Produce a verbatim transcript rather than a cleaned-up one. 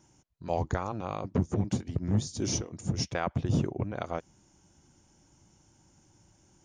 Morgana bewohnte die mystische und für Sterbliche unerreichbare